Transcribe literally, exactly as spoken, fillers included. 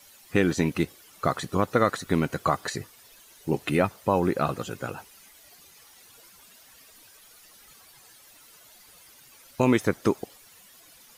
Helsinki kaksituhattakaksikymmentäkaksi. Lukija Pauli Aaltosetälä. Omistettu